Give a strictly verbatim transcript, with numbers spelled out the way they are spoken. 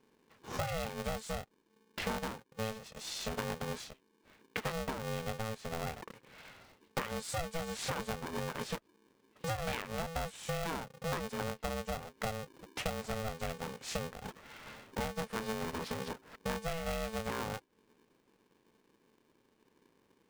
会员就是挑到你喜欢的东西，看到你的东西的未来。短视就是效率版的发现，这两个都需要漫长的工作跟天生的这种性格，来在发现在他身上。那这一类也是他